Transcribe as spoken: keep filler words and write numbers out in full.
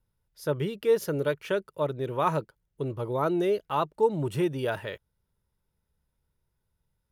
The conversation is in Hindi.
सभी के संरक्षक और निर्वाहक, उन भगवान ने आपको मुझे दिया है।